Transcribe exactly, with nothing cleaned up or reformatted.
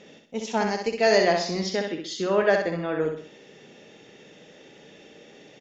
És fanàtica de la ciència-ficció, la tecnologia.